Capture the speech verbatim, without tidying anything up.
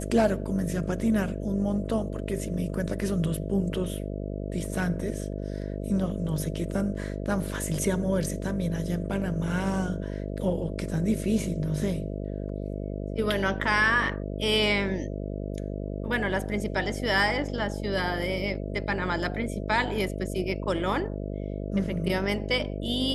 Claro, comencé a patinar un montón porque sí me di cuenta que son dos puntos distantes y no, no sé qué tan, tan fácil sea moverse también allá en Panamá o, o qué tan difícil, no sé. Sí, bueno, acá, eh, bueno, las principales ciudades, la ciudad de, de Panamá es la principal y después sigue Colón, uh-huh. efectivamente, y